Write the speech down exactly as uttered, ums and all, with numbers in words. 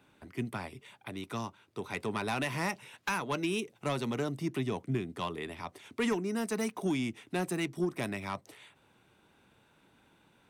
ขึ้นไปอันนี้ก็ตัวใครตัวมันแล้วนะฮะอ่ะวันนี้เราจะมาเริ่มที่ประโยคหนึ่งก่อนเลยนะครับประโยคนี้น่าจะได้คุยน่าจะได้พูดกันนะครับ